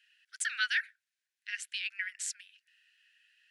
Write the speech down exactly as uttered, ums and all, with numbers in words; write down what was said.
What's a mother? Asked the ignorant Smee.